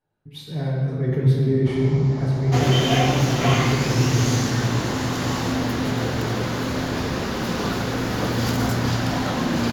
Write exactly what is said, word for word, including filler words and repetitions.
and reconciliation has been recognized significantly.